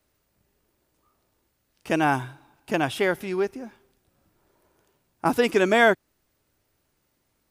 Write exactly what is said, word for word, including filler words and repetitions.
Can I, can I share a few with you? I think in America,